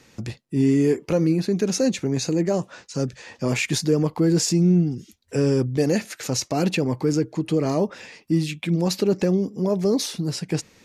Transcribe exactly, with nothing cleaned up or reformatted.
E pra mim isso é interessante, pra mim isso é legal, sabe? Eu acho que isso daí é uma coisa assim uh, benéfica, faz parte, é uma coisa cultural e que mostra até um, um avanço nessa questão.